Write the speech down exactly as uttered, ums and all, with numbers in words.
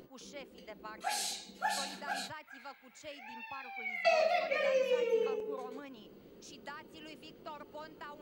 cu șefii de partid, solidarizați-vă cu cei din Parcul Izvor, solidarizați-vă cu românii și dați lui Victor Ponta